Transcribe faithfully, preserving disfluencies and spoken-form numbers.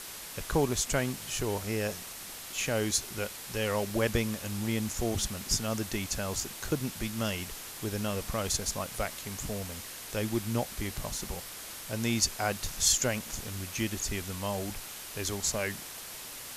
A cordless train saw here shows that there are webbing and reinforcements and other details that couldn't be made with another process like vacuum forming. They would not be possible, and these add to the strength and rigidity of the mould. There's also